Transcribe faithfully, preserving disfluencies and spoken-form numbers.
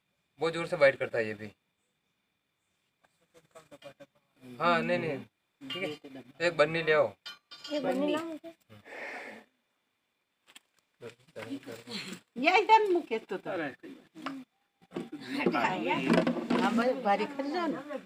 बहुत जोर से बाइट करता है ये भी। हाँ नहीं नहीं ठीक है, तो एक बन्नी ले आओ। या इधर मुकेत तो बारीक खा जाओ ना।